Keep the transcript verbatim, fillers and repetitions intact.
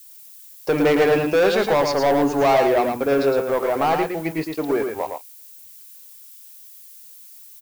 També garanteix que qualsevol usuari o empresa de programari pugui distribuir-lo.